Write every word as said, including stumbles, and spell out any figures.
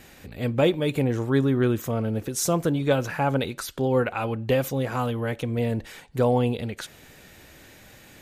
And bait making is really, really fun. And if it's something you guys haven't explored, I would definitely highly recommend going and exploring.